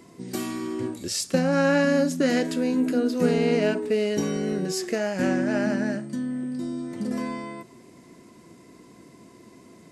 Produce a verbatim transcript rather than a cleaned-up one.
The stars that twinkles way up in the sky.